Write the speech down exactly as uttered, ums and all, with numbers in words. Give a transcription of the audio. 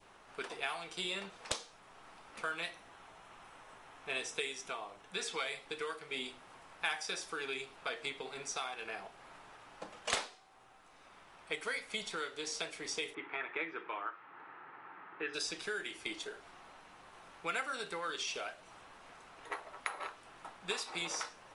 Put the Allen key in, turn it, and it stays dogged. This way, the door can be accessed freely by people inside and out. A great feature of this Sentry Safety Panic Exit Bar is the security feature. Whenever the door is shut, this piece